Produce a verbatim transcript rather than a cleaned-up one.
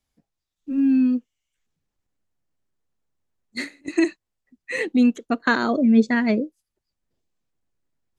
อืมลิงเก็บมะพร้าวเอ้ยไม่ใช่